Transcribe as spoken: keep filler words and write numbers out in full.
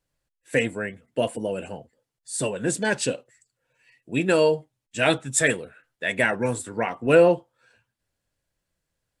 favoring Buffalo at home. So in this matchup, we know Jonathan Taylor, that guy runs the rock well.